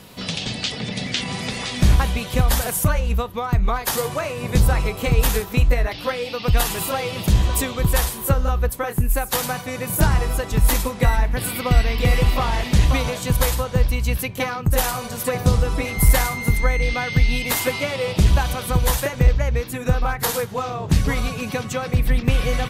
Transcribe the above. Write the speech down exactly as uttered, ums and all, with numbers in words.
I'd become a slave of my microwave. It's like a cave, the feet that I crave. I become a slave to its essence. I love its presence. I put my food inside. It's such a simple guy. Presses the button, get it five minutes. Just wait for the digits to count down. Just wait for the beat sounds. It's ready, my reheating spaghetti. That's how someone fed me, led me to the microwave world. Reheating, come join me, free me in a